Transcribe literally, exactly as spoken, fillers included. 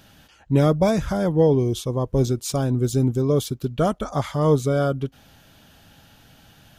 Nearby high values of opposite sign within velocity data are how they are determined.